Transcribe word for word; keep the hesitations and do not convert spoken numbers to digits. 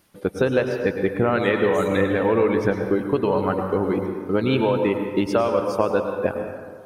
et selles, et ekraani edu on neile olulisem kui koduomanike huvid, aga niimoodi ei saavat saadet teha.